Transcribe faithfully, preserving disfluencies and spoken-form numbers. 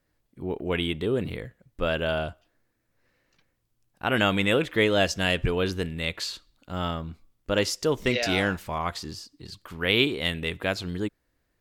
what are you doing here? But uh, I don't know. I mean, they looked great last night, but it was the Knicks. Um, but I still think yeah. De'Aaron Fox is, is great, and they've got some really